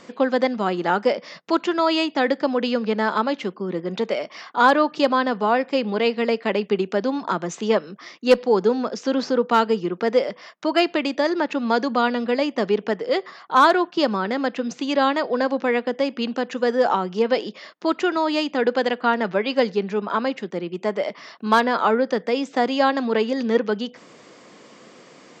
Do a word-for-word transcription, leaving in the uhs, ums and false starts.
மேற்கொள்வதன் வாயிலாக புற்றுநோயை தடுக்க முடியும் என அமைச்சு கூறுகின்றது. ஆரோக்கியமான வாழ்க்கை முறைகளை கடைபிடிப்பதும் அவசியம். எப்போதும் சுறுசுறுப்பாக இருப்பது, புகைப்பிடித்தல் மற்றும் மதுபானங்களை தவிர்ப்பது, ஆரோக்கியமான மற்றும் சீரான உணவு பழக்கத்தை பின்பற்றுவது ஆகியவை புற்றுநோயை தடுப்பதற்கான வழிகள் என்றும் அமைச்சு தெரிவித்தது. மன அழுத்தத்தை சரியான முறையில் நிர்வகிக்க